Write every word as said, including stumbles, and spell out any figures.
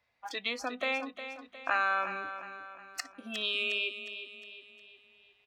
to do something. Um, he